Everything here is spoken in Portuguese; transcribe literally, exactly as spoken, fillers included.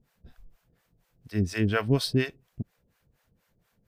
Desejo a você